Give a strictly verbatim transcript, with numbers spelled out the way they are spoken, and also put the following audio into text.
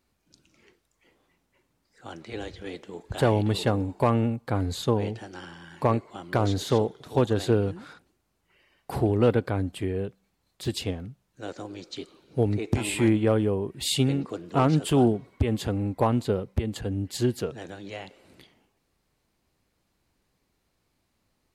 在我们想光感受、光感受或者是苦乐的感觉之前，我们必须要有心安住，变成观者，变成知者。